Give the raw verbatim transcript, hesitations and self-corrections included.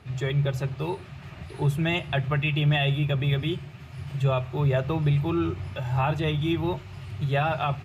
Join कर सकते हो। उसमें अटपटी टीमें आएगी कभी कभी जो आपको या तो बिल्कुल हार जाएगी वो, या आप